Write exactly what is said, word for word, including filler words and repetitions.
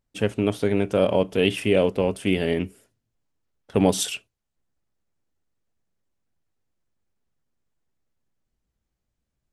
شايف من نفسك ان انت اه تعيش فيها او تقعد فيها يعني في مصر؟